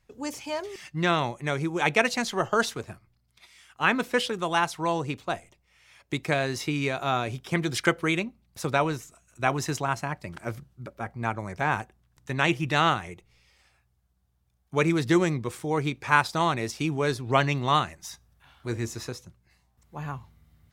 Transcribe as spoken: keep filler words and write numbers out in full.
with him? No, no. He. I got a chance to rehearse with him. I'm officially the last role he played because he uh, he came to the script reading. So that was that was his last acting. Not only that, the night he died, what he was doing before he passed on is he was running lines with his assistant. Wow.